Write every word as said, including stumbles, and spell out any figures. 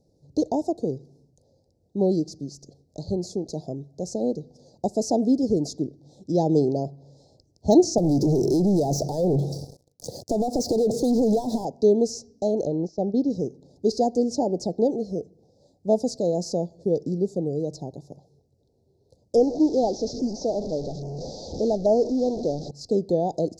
Det er offerkød. Må I ikke spise det af hensyn til ham, der sagde det. Og for samvittighedens skyld. Jeg mener, hans samvittighed, ikke jeres egen. For hvorfor skal den frihed, jeg har, dømmes af en anden samvittighed? Hvis jeg deltager med taknemmelighed, hvorfor skal jeg så høre ilde for noget, jeg takker for? Enten I altså spiser og drikker, eller hvad I end gør, skal I gøre alt